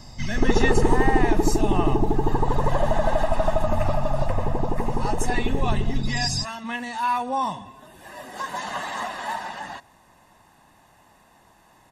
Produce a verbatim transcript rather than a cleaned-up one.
Let me just have some. I'll tell you what, you guess how many I want.